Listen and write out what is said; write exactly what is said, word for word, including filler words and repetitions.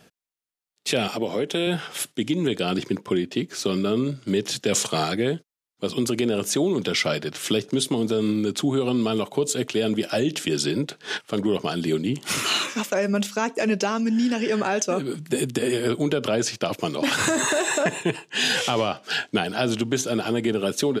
Tja, aber heute beginnen wir gar nicht mit Politik, sondern mit der Frage, was unsere Generation unterscheidet. Vielleicht müssen wir unseren Zuhörern mal noch kurz erklären, wie alt wir sind. Fang du doch mal an, Leonie. Raphael, man fragt eine Dame nie nach ihrem Alter. Der, der, unter dreißig darf man noch. Aber nein, also du bist eine andere Generation.